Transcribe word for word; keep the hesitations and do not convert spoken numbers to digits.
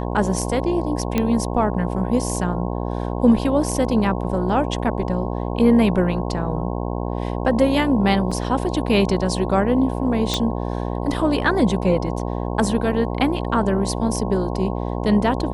as a steady and experienced partner for his son, whom he was setting up with a large capital in a neighboring town. But the young man was half-educated as regarded information and wholly uneducated as regarded any other responsibility than that of